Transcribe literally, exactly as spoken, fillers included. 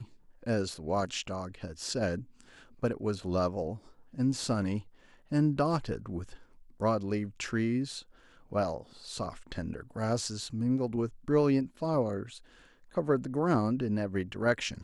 as the watchdog had said, but it was level and sunny and dotted with broad-leaved trees, while soft tender grasses mingled with brilliant flowers covered the ground in every direction.